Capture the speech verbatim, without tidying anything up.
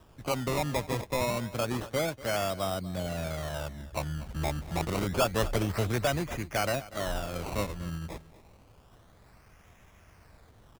Com dèiem d'aquesta entrevista que van, eh, van, van realitzar dos periodistes britànics i que ara eh, són